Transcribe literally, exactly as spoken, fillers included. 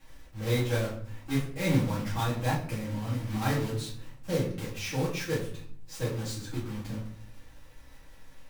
Later, if anyone tried that game on in my woods, they'd get short shrift, said Missus Hoopington.